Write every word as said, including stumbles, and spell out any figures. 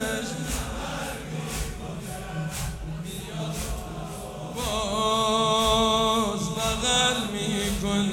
باز بغل میکنه